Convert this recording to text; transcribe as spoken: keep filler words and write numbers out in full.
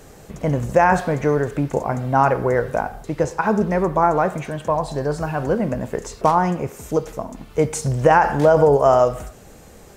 And the vast majority of people are not aware of that, because I would never buy a life insurance policy that does not have living benefits. Buying a flip phone, it's that level of